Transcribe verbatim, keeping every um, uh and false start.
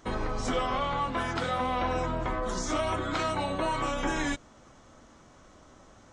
Slow me down, 'cause I never wanna leave.